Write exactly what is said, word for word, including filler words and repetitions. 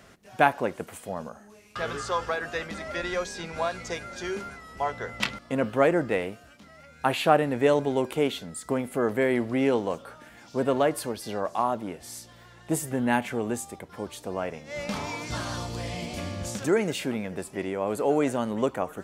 backlight the performer. Kevin So, Brighter Day music video, scene one, take two, marker. In A Brighter Day, I shot in available locations, going for a very real look, where the light sources are obvious. This is the naturalistic approach to lighting. During the shooting of this video, I was always on the lookout for